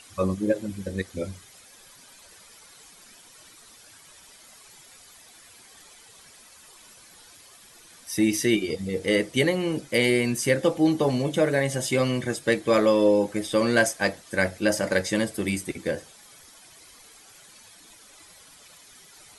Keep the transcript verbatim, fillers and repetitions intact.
Palomitas antes de claro. Sí, sí, eh, eh, tienen eh, en cierto punto mucha organización respecto a lo que son las, atrac- las atracciones turísticas.